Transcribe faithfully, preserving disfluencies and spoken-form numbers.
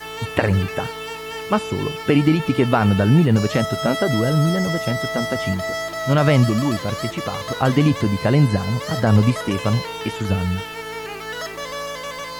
trenta, ma solo per i delitti che vanno dal millenovecentottantadue al millenovecentottantacinque, non avendo lui partecipato al delitto di Calenzano a danno di Stefano e Susanna.